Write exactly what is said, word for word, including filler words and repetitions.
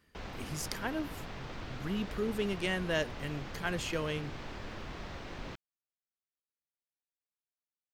he's kind of reproving again that and kind of showing